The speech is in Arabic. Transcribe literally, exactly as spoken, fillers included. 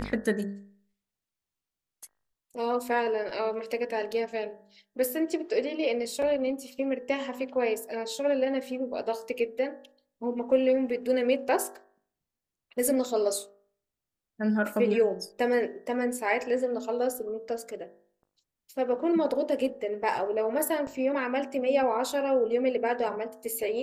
الحتة دي. اه فعلا، اه محتاجة تعالجيها فعلا. بس انتي بتقولي لي ان الشغل اللي انتي فيه مرتاحة فيه كويس، انا الشغل اللي انا فيه بيبقى ضغط جدا. هما كل يوم بيدونا مية تاسك لازم نخلصه يا نهار في أبيض. اليوم، تمن تمن ساعات لازم نخلص ال مية تاسك ده. فبكون مضغوطة جدا بقى، ولو مثلا في يوم عملت مية وعشرة واليوم اللي بعده عملت تسعين